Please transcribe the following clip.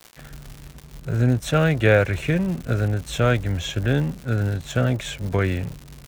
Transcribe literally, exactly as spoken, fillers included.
D netta i iɛerken, d netta i imeslen, d netta i yessewwayen.